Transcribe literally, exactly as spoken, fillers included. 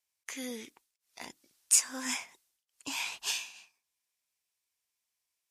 그... 저...